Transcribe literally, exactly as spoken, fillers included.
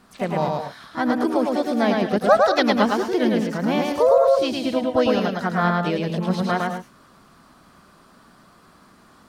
でもあの雲一つないというか、ちょっとでもバスってるんですかね。少し白っぽいようなかなっていうような気もします。